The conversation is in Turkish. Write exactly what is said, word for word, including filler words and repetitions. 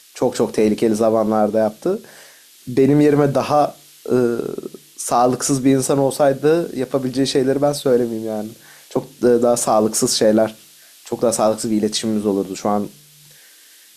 çok çok tehlikeli zamanlarda yaptı. Benim yerime daha e, sağlıksız bir insan olsaydı yapabileceği şeyleri ben söylemeyeyim yani. Çok e, daha sağlıksız şeyler, çok daha sağlıksız bir iletişimimiz olurdu. Şu an